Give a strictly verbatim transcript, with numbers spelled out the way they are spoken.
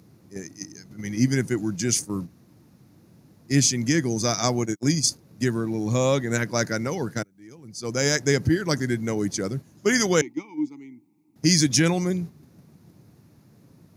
I mean, even if it were just for ish and giggles, I, I would at least give her a little hug and act like I know her kind of deal. And so they they appeared like they didn't know each other. But either way it goes, I mean, he's a gentleman.